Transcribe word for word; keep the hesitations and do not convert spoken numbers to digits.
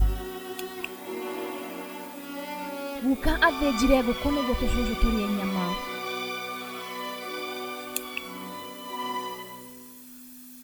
Guka athĩnjire ngũkũ nĩguo tũcũcũ tũrĩe nyama.